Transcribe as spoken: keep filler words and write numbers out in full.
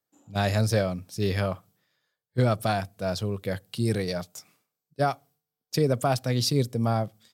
Näinhän se on. Siihen on hyvä päättää sulkea kirjat. Ja siitä päästäänkin siirtymään